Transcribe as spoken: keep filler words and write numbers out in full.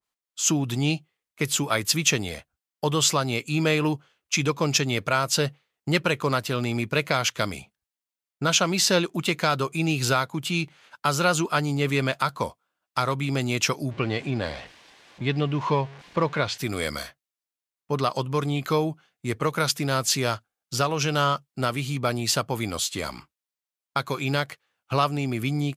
Sú dni, keď sú aj cvičenie, odoslanie e-mailu či dokončenie práce neprekonateľnými prekážkami. Naša myseľ uteká do iných zákutí a zrazu ani nevieme ako a robíme niečo úplne iné. Jednoducho prokrastinujeme. Podľa odborníkov je prokrastinácia založená na vyhýbaní sa povinnostiam. Ako inak, hlavnými vinníkmi